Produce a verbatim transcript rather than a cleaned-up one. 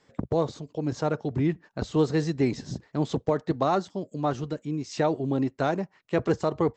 possam começar a cobrir as suas residências. É um suporte básico, uma ajuda inicial humanitária que é prestado por